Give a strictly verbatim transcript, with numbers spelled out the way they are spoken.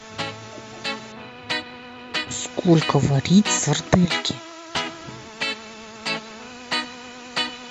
сколько варить сардельки?